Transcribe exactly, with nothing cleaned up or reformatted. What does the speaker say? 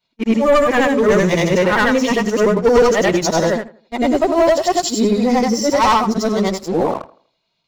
Before we got movement, the army had to throw bullets at each other, and if a bullet touched you, you had to sit out until the next war.